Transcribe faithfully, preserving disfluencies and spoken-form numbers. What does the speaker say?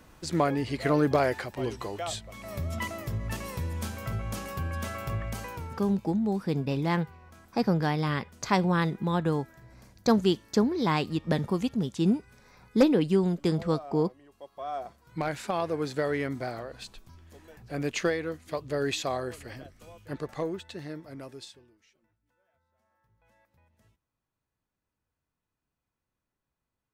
his money, he can only buy a couple of goats. Công của mô hình Đài Loan, hay còn gọi là Taiwan Model, trong việc chống lại dịch bệnh covid mười chín, lấy nội dung tường thuật của My father was very embarrassed, and the trader felt very sorry for him and proposed to him another solution.